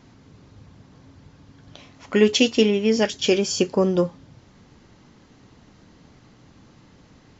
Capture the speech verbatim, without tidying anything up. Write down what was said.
включи телевизор через секунду